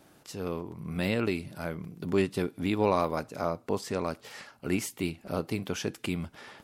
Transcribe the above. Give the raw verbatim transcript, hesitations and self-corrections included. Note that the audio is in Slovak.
maily, aj budete vyvolávať a posielať listy týmto všetkým